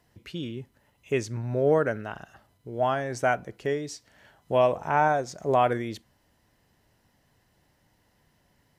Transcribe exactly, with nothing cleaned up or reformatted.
P is more than that. Why is that the case? Well, as a lot of these